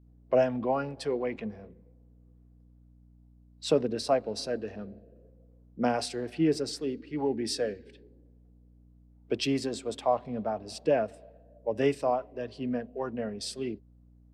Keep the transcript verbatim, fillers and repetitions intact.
but I am going to awaken him." So the disciples said to him, "Master, if he is asleep, he will be saved." But Jesus was talking about his death, while they thought that he meant ordinary sleep.